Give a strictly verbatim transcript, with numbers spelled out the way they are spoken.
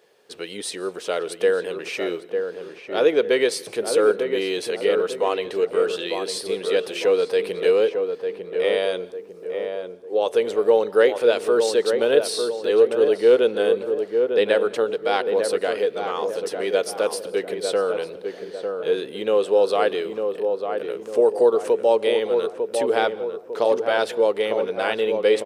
but U C Riverside was daring him to shoot. I think the biggest concern to me is, again, responding to adversity. This team's yet to show that they can do it. And, and while things were going great for that first six minutes, they looked really good, and then they never turned it back once they got hit in the mouth. And to me, that's that's the big concern. And you know as well as I do, a four-quarter football game and a two-half college basketball game and a nine-inning baseball